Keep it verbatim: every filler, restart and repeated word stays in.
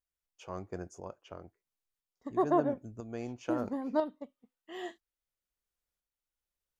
chunk and its le- chunk. Even the, the main chunk.